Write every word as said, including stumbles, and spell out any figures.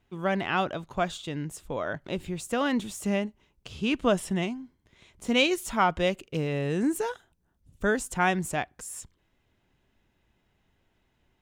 run out of questions for. If you're still interested, keep listening. Today's topic is first time sex.